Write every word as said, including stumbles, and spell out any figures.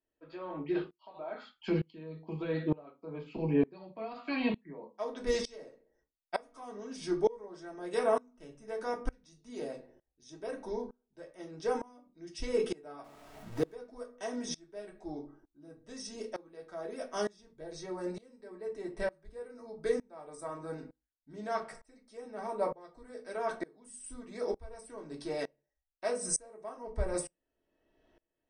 Hocam bir haber Türkiye, Kuzey Irak'ta ve Suriye'de operasyon yapıyor. Ew dibêje ev kanûn ji bo rojnamegeran tehdîdeka pir cidî ye ji ber ku di encama nûçeyekê de dibe ku em ji ber ku li dijî ewlekarî an jî berjewendiyên dewletê tev bigerin û bên darizandin. Mînak Tirkiye niha li Bakurê Iraqê û Sûriyê operasyon dike. Ez li ser van operasyonê